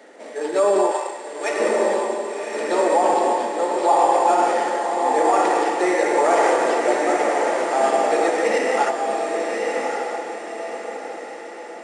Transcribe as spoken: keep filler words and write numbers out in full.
There's no window, there's no watch, no clock, nothing. They want you to stay there forever. Uh, because it's hidden.